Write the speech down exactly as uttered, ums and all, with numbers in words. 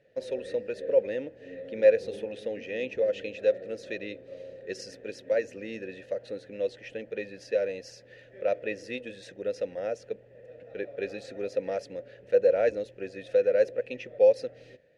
Uma solução para esse problema, que merece uma solução urgente. Eu acho que a gente deve transferir esses principais líderes de facções criminosas que estão em presídios cearenses para presídios de segurança máxima, presídios de segurança máxima federais, não os presídios federais, para que a gente possa